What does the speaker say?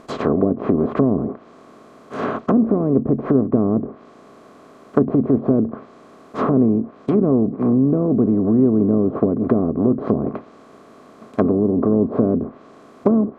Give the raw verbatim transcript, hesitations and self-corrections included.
for what she was drawing. I'm drawing a picture of God. Her teacher said, honey, you know, nobody really knows what God looks like. And the little girl said, well,